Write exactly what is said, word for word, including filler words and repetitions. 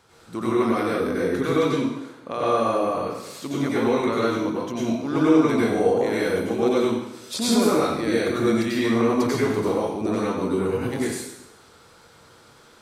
노력을 많이 하는데 그런 좀 아, 좀 이렇게 뭐랄까 좀, 좀 울렁울렁되고 예, 좀 뭔가 좀 신선한 예, 그런 느낌을 한번 드려보도록 오늘 한번 노력을 하겠습니다.